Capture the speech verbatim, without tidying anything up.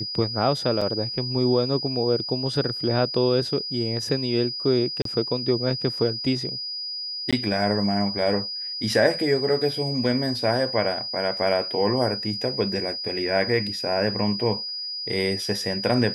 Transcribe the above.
Y pues nada, o sea, la verdad es que es muy bueno como ver cómo se refleja todo eso y en ese nivel que, que fue con Diomedes que fue altísimo. Sí, claro, hermano, claro. Y sabes que yo creo que eso es un buen mensaje para, para, para todos los artistas pues, de la actualidad que quizá de pronto eh, se centran de